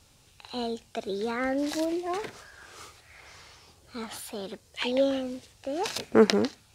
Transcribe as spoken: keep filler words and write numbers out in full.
el triángulo, la serpiente. Uh-huh.